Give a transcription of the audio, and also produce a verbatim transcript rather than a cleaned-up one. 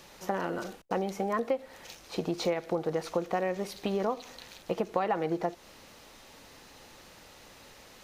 La mia insegnante ci dice appunto di ascoltare il respiro e che poi la meditazione